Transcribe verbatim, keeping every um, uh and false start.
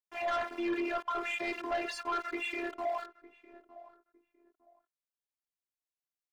I beauty of our shade life, so appreciate more, appreciate more, appreciate more.